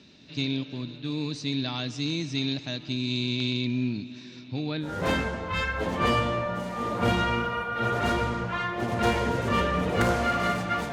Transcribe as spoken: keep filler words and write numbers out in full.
القدوس العزيز الحكيم هو ال...